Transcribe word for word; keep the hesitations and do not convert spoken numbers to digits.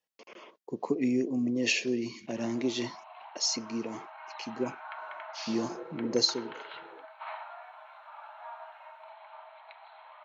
kuko iyo umunyeshuri arangije asigira ikigo iyo mudasobwa